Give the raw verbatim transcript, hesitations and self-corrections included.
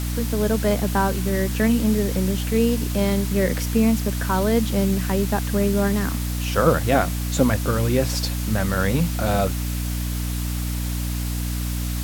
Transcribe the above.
With a little bit about your journey into the industry and your experience with college and how you got to where you are now. Sure, yeah. So my earliest memory of